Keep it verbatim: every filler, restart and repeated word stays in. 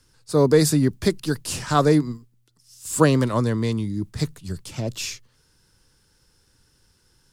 So basically, you pick your how they frame it on their menu. You pick your catch.